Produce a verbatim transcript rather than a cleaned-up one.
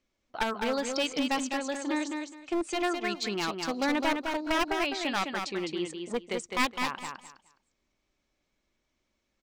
Our real estate investor listeners, consider reaching out to learn about collaboration opportunities with this podcast.